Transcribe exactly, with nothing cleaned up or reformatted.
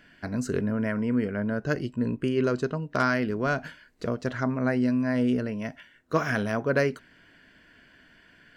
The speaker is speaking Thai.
อ่านหนังสือแนวแนวนี้มาอยู่แล้วเนอะถ้าอีกหนึ่งปีเราจะต้องตายหรือว่าเราจะทำอะไรยังไงอะไรเงี้ยก็อ่านแล้วก็ได้